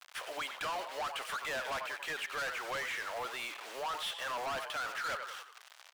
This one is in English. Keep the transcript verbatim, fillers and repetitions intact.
we don't want to forget, like your kid's graduation or the once-in-a-lifetime trip.